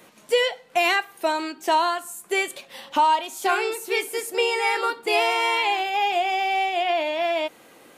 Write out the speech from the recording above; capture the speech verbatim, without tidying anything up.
Du är fantastisk, har en chans hvis du smiler mot det.